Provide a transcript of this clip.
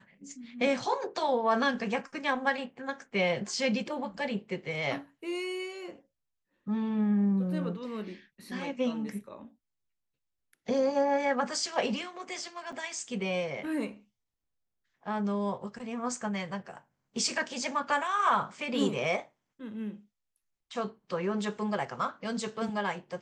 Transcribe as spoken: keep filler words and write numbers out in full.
うんうん。えー本島はなんか逆にあんまり行ってなくて、私は離島ばっかり行ってて、あ、えうーー、例えばん、どのり島ダイ行ったんビング。ですか？えー、私は西表島が大好きで、はい。あの、わかりますかね、なんか、石垣島からフェリーはい。で、うんうん。ちょっとよんじゅっぷんぐらいかな？ よんじゅう 分ぐらい行った